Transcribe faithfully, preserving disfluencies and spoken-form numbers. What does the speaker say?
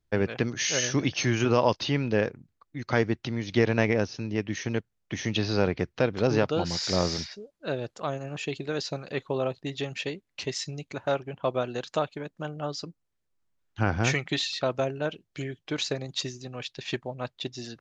Evet, değil mi? Şu Ee, iki yüzü de atayım da kaybettiğim yüz gerine gelsin diye düşünüp düşüncesiz hareketler biraz Burada yapmamak lazım. s- evet, aynen o şekilde ve sana ek olarak diyeceğim şey, kesinlikle her gün haberleri takip etmen lazım. Hı hı. Çünkü haberler büyüktür senin çizdiğin o işte Fibonacci